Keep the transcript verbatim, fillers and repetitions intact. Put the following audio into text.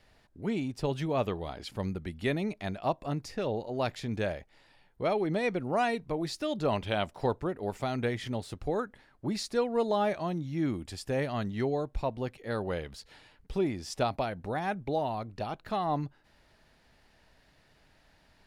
We told you otherwise from the beginning and up until Election Day. Well, we may have been right, but we still don't have corporate or foundational support. We still rely on you to stay on your public airwaves. Please stop by brad blog dot com